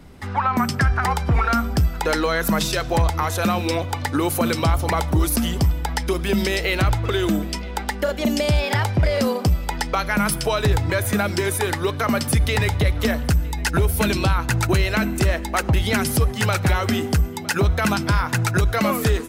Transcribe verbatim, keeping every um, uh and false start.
The lawyer's my shepherd, I shall not want. Low for the mouth for my broski. To be me in a play. To be me in a play. Back on a spoiler, merci na merci. Look at my ticket in the keke. Low for the mouth, way in a there. My biggie and soaky my Gary. Look at my eye, look at my face.